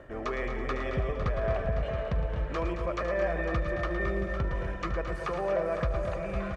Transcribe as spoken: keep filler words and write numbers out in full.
The way you did it back. No need for air, no need to breathe. You got the soil, I got the sea.